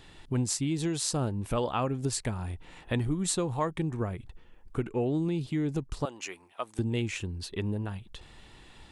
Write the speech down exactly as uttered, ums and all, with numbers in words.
when Caesar's son fell out of the sky, and whoso hearkened right could only hear the plunging of the nations in the night.